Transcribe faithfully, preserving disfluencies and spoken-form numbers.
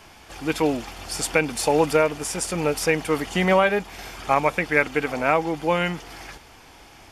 little suspended solids out of the system that seem to have accumulated. Um, I think we had a bit of an algal bloom.